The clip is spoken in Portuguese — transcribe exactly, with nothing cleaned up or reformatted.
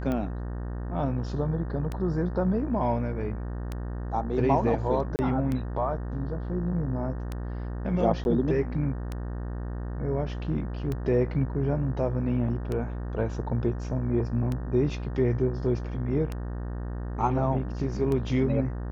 Sul-Americano? Ah, no Sul-Americano o Cruzeiro tá meio mal, né, velho? Tá meio Três mal, não. Três derrotas e um empate, já foi eliminado. É, mas já eu acho foi que eliminado. O técnico, eu acho que, que o técnico já não tava nem aí pra, pra essa competição mesmo, não. Desde que perdeu os dois primeiros, ah, não. meio que desiludiu, é. né?